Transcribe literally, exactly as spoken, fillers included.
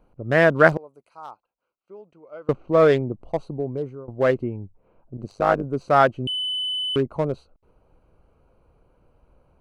The mad rattle of the cart filled to overflowing the possible measure of waiting, and decided the sergeant to reconnaissance.